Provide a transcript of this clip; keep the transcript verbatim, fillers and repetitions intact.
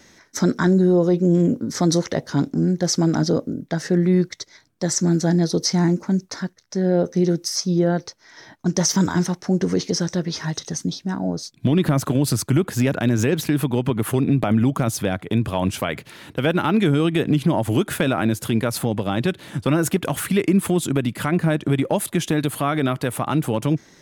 von Angehörigen von Suchterkrankten, dass man also dafür lügt, dass man seine sozialen Kontakte reduziert. Und das waren einfach Punkte, wo ich gesagt habe, ich halte das nicht mehr aus. Monikas großes Glück, sie hat eine Selbsthilfegruppe gefunden beim Lukaswerk in Braunschweig. Da werden Angehörige nicht nur auf Rückfälle eines Trinkers vorbereitet, sondern es gibt auch viele Infos über die Krankheit, über die oft gestellte Frage nach der Verantwortung.